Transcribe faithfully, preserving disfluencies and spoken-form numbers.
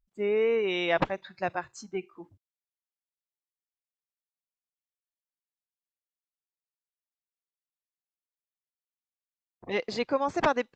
et après toute la partie déco. J'ai commencé par des